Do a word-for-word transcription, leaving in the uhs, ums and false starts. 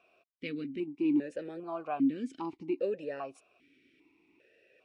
There were big gainers among all-rounders after the O D Is.